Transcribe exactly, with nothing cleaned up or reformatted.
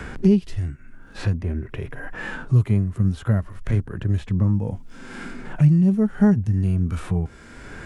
"Eighteen," said the undertaker, looking from the scrap of paper to Mister Bumble. "I never heard the name before."